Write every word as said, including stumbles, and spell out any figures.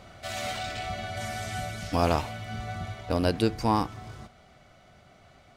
Voilà. Là, on a deux points